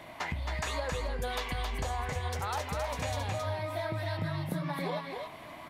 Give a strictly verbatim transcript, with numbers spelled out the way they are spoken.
The original non-star.